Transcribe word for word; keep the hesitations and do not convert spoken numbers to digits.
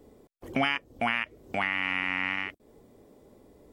Wah, wah, wah.